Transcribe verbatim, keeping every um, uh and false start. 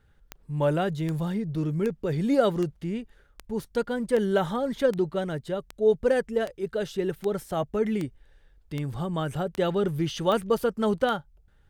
मला जेव्हा ही दुर्मिळ पहिली आवृत्ती पुस्तकांच्या लहानशा दुकानाच्या कोपऱ्यातल्या एका शेल्फवर सापडली तेव्हा माझा त्यावर विश्वास बसत नव्हता.